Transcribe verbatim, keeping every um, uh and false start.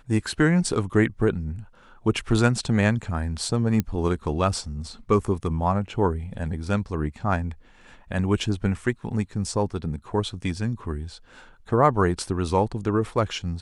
The experience of Great Britain, which presents to mankind so many political lessons, both of the monitory and exemplary kind, and which has been frequently consulted in the course of these inquiries, corroborates the result of the reflections